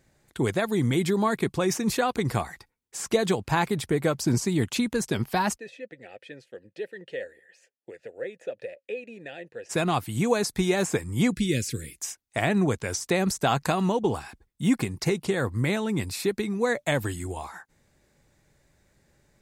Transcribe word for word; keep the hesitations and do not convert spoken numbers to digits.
with every major marketplace and shopping cart. Schedule package pickups and see your cheapest and fastest shipping options from different carriers, with rates up to eighty-nine percent off U S P S and U P S rates. And with the Stamps dot com mobile app, you can take care of mailing and shipping wherever you are.